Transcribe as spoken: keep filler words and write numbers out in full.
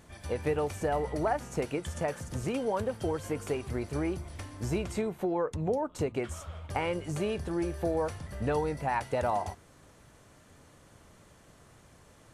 If it'll sell less tickets, text Z one to four six eight three three, Z two for more tickets, and Z three for no impact at all.